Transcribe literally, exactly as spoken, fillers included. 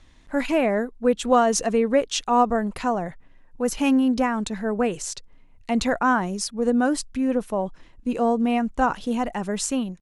Her hair, which was of a rich auburn color, was hanging down to her waist, and her eyes were the most beautiful the old man thought he had ever seen.